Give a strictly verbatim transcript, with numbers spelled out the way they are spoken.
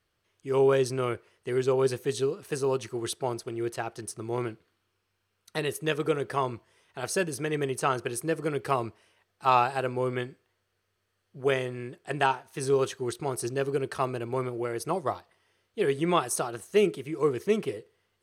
You always know there is always a physio- physiological response when you are tapped into the moment. And it's never going to come, and I've said this many, many times, but it's never going to come uh, at a moment when, and that physiological response is never going to come at a moment where it's not right. You know, you might start to think, if you overthink it,